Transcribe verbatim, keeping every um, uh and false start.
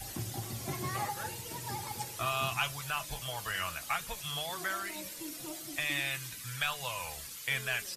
Uh, I would not put Marbury on there. I put Marbury and Mello in that